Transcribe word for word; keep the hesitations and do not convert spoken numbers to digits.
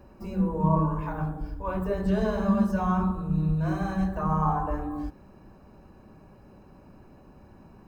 وارحم وتجاوز عما تعلم